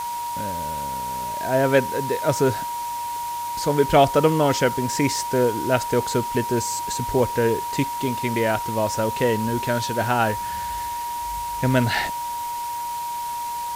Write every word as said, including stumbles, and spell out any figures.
Uh, jag vet, det, alltså som vi pratade om Norrköping sist, läste jag också upp lite supportertycken kring det, att det var så här, okej, okay, nu kanske det här, ja men